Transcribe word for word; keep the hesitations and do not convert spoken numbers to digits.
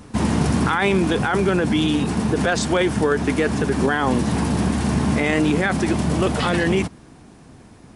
I'm, the, I'm going to be the best way for it to get to the ground. And you have to look underneath